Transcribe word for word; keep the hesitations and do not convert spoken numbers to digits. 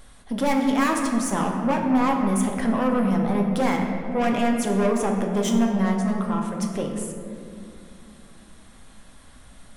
Again he asked himself what madness had come over him, and again, for an answer, rose up the vision of Magdalen Crawford's face.